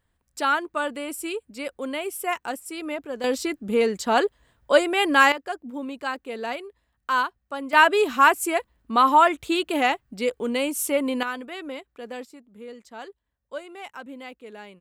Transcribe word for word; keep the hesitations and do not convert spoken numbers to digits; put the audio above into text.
चान परदेसी, जे उन्नैस सए अस्सी मे प्रदर्शित भेल छल, ओहिमे नायकक भूमिका कयलनि आ पंजाबी हास्य 'माहौल ठीक है', जे उन्नैस सए निनानबे मे प्रदर्शित भेल छल, ओहिमे अभिनय कयलनि।